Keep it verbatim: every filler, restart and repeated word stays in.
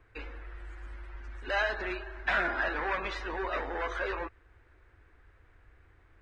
لا أدري هل هو مثله أو هو خير